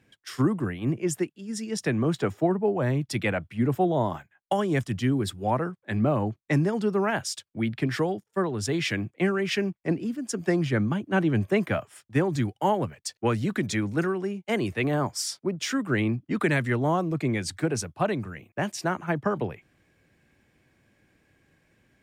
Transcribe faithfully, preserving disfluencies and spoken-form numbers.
TruGreen is the easiest and most affordable way to get a beautiful lawn. All you have to do is water and mow, and they'll do the rest. Weed control, fertilization, aeration, and even some things you might not even think of. They'll do all of it, while you can do literally anything else. With TruGreen, you can have your lawn looking as good as a putting green. That's not hyperbole.